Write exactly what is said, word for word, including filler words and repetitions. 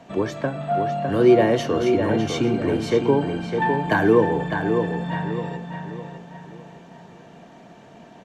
puesta, puesta, no dirá eso, no dirá sino eso, un simple y seco, hasta luego, hasta luego, hasta luego.